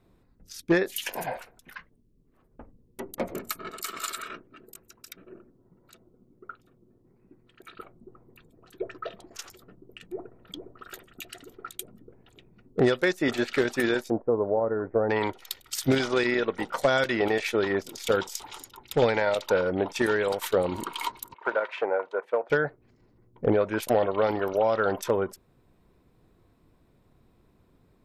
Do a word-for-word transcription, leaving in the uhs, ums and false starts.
spit. And you'll basically just go through this until the water is running smoothly. It'll be cloudy initially as it starts pulling out the material from production of the filter. And you'll just want to run your water until it's